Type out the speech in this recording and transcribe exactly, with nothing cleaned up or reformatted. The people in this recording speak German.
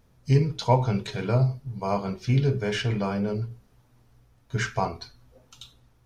Im Trockenkeller waren viele Wäscheleinen gespannt.